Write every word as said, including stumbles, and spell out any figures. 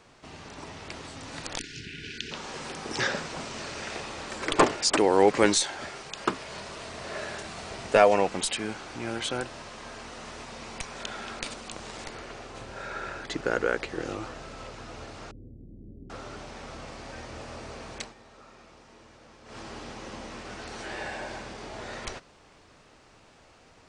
This door opens. That one opens too on the other side. Too bad back here though.